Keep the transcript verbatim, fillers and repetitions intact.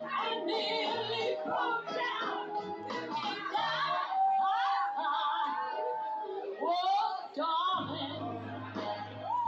I nearly broke down. He died. Oh, darling.